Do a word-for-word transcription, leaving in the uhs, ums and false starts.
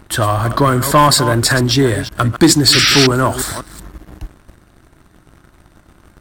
Qatar had grown faster than Tangier and business had fallen off.